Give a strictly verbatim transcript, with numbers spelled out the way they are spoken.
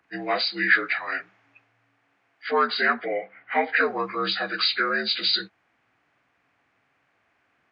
in less leisure time. For example, healthcare workers have experienced a